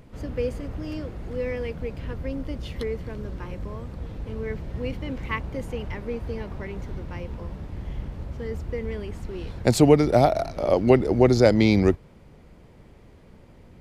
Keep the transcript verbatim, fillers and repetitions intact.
So basically, we're like recovering the truth from the Bible, and we're we've been practicing everything according to the Bible. So it's been really sweet. And so, what is uh, what what does that mean?